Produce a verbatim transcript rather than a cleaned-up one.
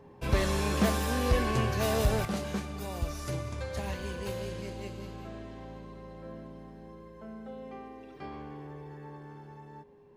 เป็นแค่เพื่อนเธอก็สุขใจ